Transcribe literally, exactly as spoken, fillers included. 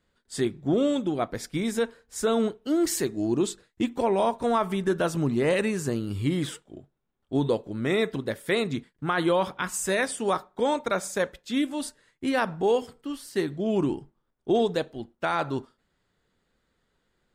Segundo a pesquisa, são inseguros e colocam a vida das mulheres em risco. O documento defende maior acesso a contraceptivos e aborto seguro. O deputado